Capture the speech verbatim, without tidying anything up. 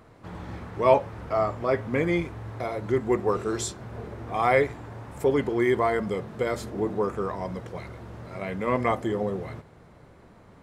Well, uh, like many uh, good woodworkers, I fully believe I am the best woodworker on the planet, and I know I'm not the only one.